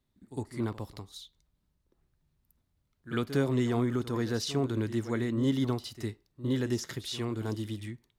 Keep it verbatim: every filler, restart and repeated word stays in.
aucune importance. L'auteur n'ayant eu l'autorisation de ne dévoiler ni l'identité, ni la description de l'individu